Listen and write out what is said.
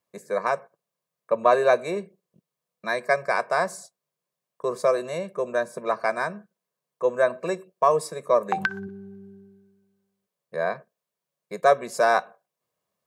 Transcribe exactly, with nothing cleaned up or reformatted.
istirahat, kembali lagi, naikkan ke atas kursor ini, kemudian sebelah kanan, kemudian klik pause recording. Ya, kita bisa